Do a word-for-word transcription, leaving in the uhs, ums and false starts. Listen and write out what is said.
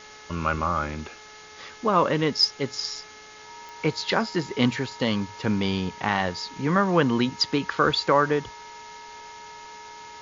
on my mind. Well, and it's it's it's just as interesting to me as, you remember when LeetSpeak first started?